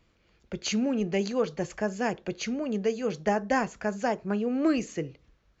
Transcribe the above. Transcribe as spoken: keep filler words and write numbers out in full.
почему не даешь досказать почему не даешь да да сказать мою мысль